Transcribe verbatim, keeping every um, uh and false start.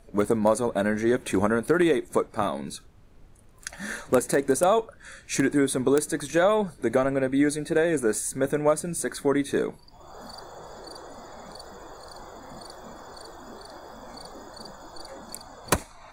with a muzzle energy of two hundred thirty-eight foot-pounds. Let's take this out, shoot it through some ballistics gel. The gun I'm going to be using today is the Smith and Wesson six forty-two.